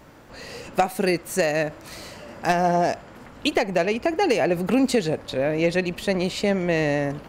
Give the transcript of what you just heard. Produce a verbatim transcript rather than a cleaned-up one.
w Afryce i tak dalej, i tak dalej. Ale w gruncie rzeczy, jeżeli przeniesiemy